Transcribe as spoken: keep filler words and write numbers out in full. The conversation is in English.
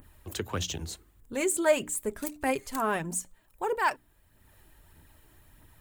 to questions. Liz Leakes, The Clickbait Times. What about